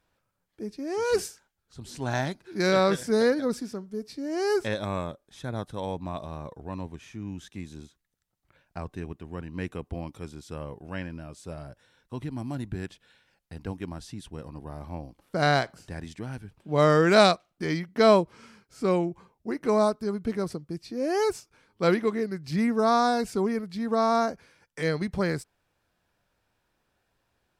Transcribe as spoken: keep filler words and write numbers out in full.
Bitches. Some slag. You know what I'm saying? You're going to see some bitches. And uh, shout out to all my uh, run over shoes skeezers out there with the running makeup on because it's uh, raining outside. Go get my money, bitch. And don't get my seats wet on the ride home. Facts. Daddy's driving. Word up. There you go. So we go out there, we pick up some bitches. Like we go get in the G-Ride. So we in the G-Ride and we playing